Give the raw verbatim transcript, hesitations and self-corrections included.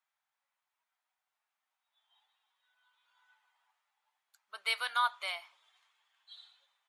But they were not there.